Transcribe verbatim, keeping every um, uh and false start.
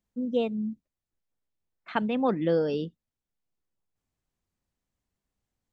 เย็นทำได้หมดเลย